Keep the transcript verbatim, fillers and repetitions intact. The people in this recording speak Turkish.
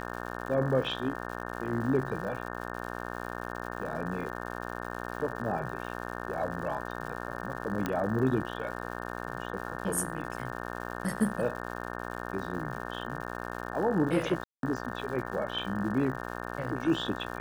Eylül'den başlayıp Eylül'e kadar yani çok nadir yağmur altında kalmak ama yağmuru da güzel. Sonuçta kapalı bir gezi oynuyorsun. Ama burada evet. çok seçenek var. Şimdi bir evet. ucuz seçenek